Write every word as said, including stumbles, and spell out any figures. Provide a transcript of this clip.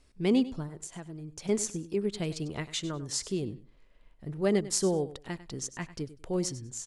Many plants have an intensely irritating action on the skin, and when absorbed act as active poisons.